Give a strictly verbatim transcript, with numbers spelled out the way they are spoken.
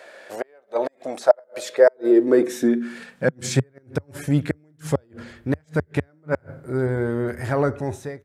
verde ali começar a piscar e meio que se a mexer, então fica muito feio. Nesta câmara ela consegue